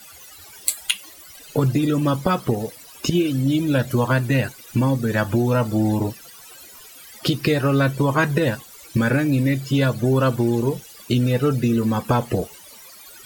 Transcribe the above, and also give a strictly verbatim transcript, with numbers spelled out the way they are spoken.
Odilo mapapo tye inyim latwok adek ma obedo aburu aburu. Kiketo latwok adek ma rangine tye aburu aburu inget odilo mapapo.